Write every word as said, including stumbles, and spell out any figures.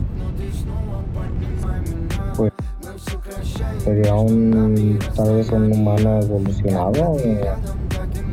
Pues sería un tal vez un humano evolucionado. Eh,